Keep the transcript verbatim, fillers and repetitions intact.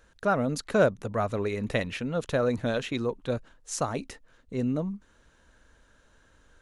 Clarence curbed the brotherly intention of telling her she looked a sight in them.